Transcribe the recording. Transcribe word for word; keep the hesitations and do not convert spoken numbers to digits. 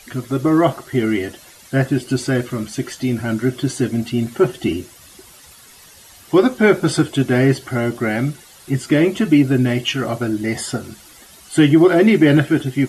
of the Baroque period, that is to say from sixteen hundred to seventeen fifty. For the purpose of today's program, it's going to be the nature of a lesson. So you will only benefit if you